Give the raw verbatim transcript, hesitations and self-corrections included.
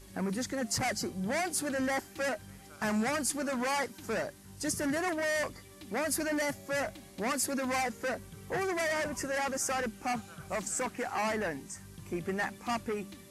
And we're just going to touch it once with the left foot and once with the right foot. Just a little walk, once with the left foot, once with the right foot, all the way over to the other side of, of Socket Island. Keeping that puppy